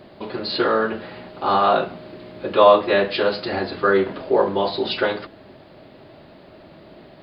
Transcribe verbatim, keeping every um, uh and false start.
concern, uh, a dog that just has a very poor muscle strength.